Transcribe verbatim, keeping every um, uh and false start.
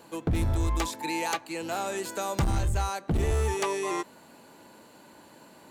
O pinto dos cria que não estão mais aqui.